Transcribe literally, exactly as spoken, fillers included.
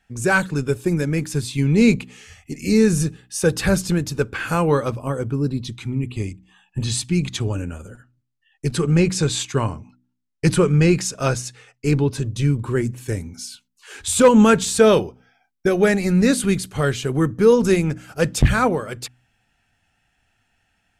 exactly the thing that makes us unique. It is a testament to the power of our ability to communicate and to speak to one another. It's what makes us strong. It's what makes us able to do great things. So much so that when in this week's Parsha, we're building a tower, a